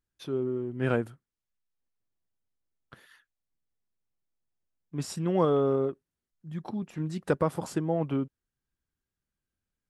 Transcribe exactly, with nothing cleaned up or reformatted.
ce- mes rêves. Mais sinon, euh, du coup, tu me dis que t'as pas forcément de